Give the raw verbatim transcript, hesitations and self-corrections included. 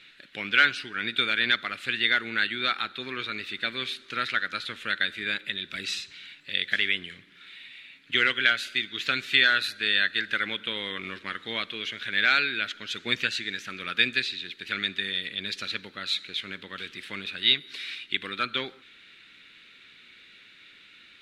pondrán su granito de arena para hacer llegar una ayuda a todos los damnificados tras la catástrofe acaecida en el país eh, caribeño. Yo creo que las circunstancias de aquel terremoto nos marcó a todos en general, las consecuencias siguen estando latentes, y especialmente en estas épocas, que son épocas de tifones allí, y por lo tanto